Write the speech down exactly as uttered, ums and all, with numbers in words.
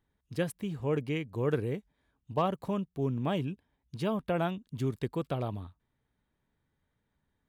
ᱡᱟᱹᱥᱛᱤ ᱦᱚᱲᱜᱮ ᱜᱚᱲᱨᱮ ᱵᱟᱨ ᱠᱷᱚᱱ ᱯᱩᱱ ᱢᱟᱭᱤᱞ ᱡᱟᱣ ᱴᱟᱲᱟᱝ ᱡᱩᱨ ᱛᱮᱠᱚ ᱛᱟᱲᱟᱢᱟ ᱾